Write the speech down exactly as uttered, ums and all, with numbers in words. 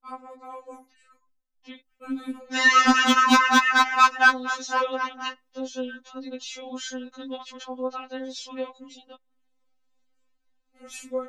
就是它这个球是跟网球差不多大，但是塑料空心的。